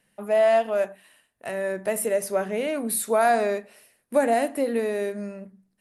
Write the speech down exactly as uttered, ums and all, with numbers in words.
un verre, euh, euh, passer la soirée, ou soit, euh, voilà, tel,